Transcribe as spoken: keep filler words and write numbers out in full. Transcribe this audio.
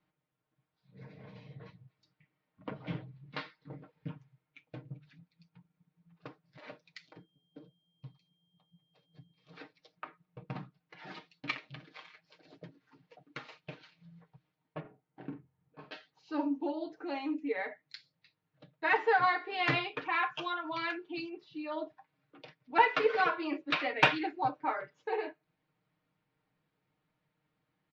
Some bold claims here. Best at R P A, Caps one oh one, King's Shield. Wesley's not being specific, he just wants cards.